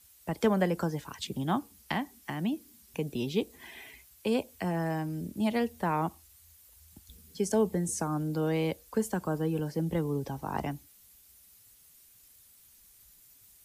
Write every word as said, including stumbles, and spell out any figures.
partiamo dalle cose facili, no? Eh, Amy? Che dici? E ehm, in realtà ci stavo pensando e questa cosa io l'ho sempre voluta fare.